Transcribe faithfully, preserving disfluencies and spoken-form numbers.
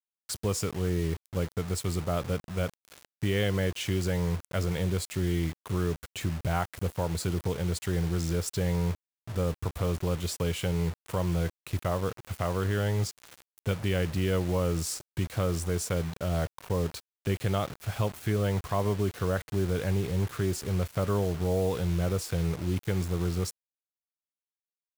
explicitly like that this was about that that the A M A choosing as an industry group to back the pharmaceutical industry and resisting the proposed legislation from the Kefauver, Kefauver hearings, that the idea was because they said, uh, quote, they cannot help feeling probably correctly that any increase in the federal role in medicine weakens the resistance